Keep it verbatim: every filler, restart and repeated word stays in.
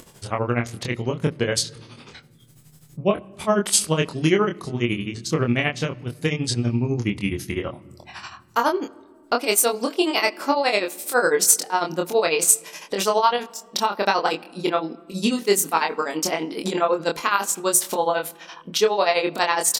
how we're going to have to take a look at this. What parts, like lyrically, sort of match up with things in the movie, do you feel? Um. Okay, so looking at Koei first, um, the voice, there's a lot of talk about, like, you know, youth is vibrant and, you know, the past was full of joy, but as